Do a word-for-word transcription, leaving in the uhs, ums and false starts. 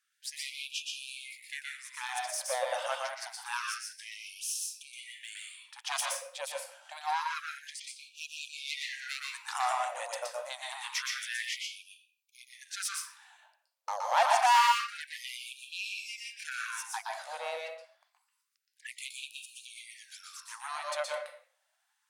stage. These guys spend hundreds of thousands of days to just, just doing all of it, just being the conduit of in the transaction. It's just a lifestyle because I couldn't, I didn't, it really took